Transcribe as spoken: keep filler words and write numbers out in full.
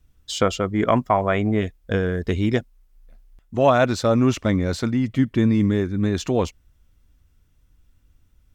Så, så vi omfavner egentlig øh, det hele. Hvor er det så, nu springer jeg så lige dybt ind i med, med stor